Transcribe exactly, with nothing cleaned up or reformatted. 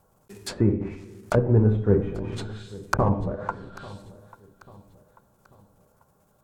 Speech Administration Complex.